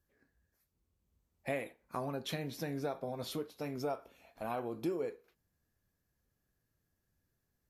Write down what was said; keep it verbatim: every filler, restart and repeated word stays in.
Hey, I want to change things up. I want to switch things up, and I will do it